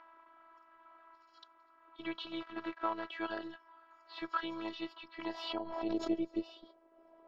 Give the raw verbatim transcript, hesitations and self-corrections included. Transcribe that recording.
Il utilise le décor naturel, supprime les gesticulations et les péripéties.